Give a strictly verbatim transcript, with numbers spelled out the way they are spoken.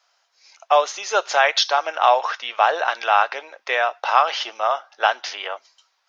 Aus dieser Zeit stammen auch die Wallanlagen der Parchimer Landwehr.